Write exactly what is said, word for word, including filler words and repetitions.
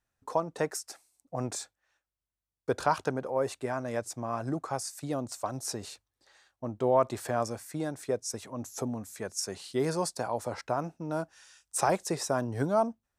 Kontext und betrachte mit euch gerne jetzt mal Lukas vierundzwanzig und dort die Verse vierundvierzig und fünfundvierzig. Jesus, der Auferstandene, zeigt sich seinen Jüngern